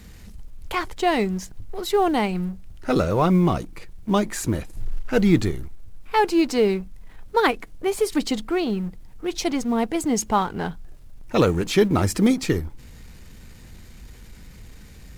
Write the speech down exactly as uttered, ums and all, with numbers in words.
Kath Jones, what's your name? Hello, I'm Mike. Mike Smith. How do you do? How do you do? Mike, this is Richard Green. Richard is my business partner. Hello, Richard. Nice to meet you.